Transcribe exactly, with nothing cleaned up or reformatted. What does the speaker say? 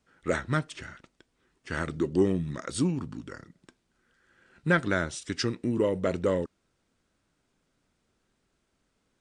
رحمت کرد که هر دو قوم معذور بودند. نقل است که چون او را بردار